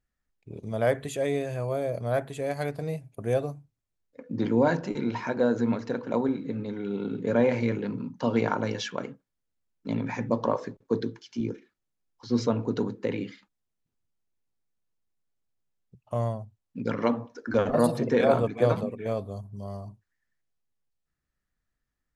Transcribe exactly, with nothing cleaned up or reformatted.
ما لعبتش اي هواية، ما لعبتش اي حاجة تانية في الرياضة؟ دلوقتي الحاجة زي ما قلت لك في الأول إن القراية هي اللي طاغية عليا شوية. يعني بحب أقرأ في كتب كتير، خصوصا كتب التاريخ. اه. جربت جربت اقصد تقرأ الرياضة قبل الرياضة كده؟ الرياضة ما